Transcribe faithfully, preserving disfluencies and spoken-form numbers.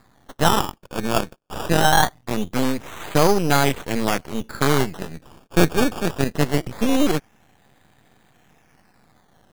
stop, and like, God, and be so nice and like encouraging. Because this is it, because he